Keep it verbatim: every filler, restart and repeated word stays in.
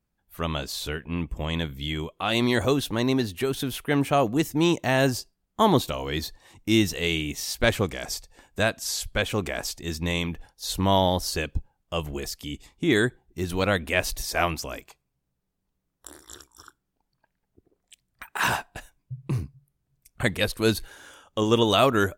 From a certain point of view. I am your host. My name is Joseph Scrimshaw. With me, as almost always, is a special guest. That special guest is named Small Sip of Whiskey. Here is what our guest sounds like. Our guest was a little louder